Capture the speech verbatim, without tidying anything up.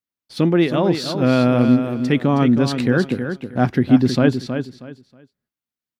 somebody, somebody else, else um, take on, take this on character, this character after he after decides. He decides.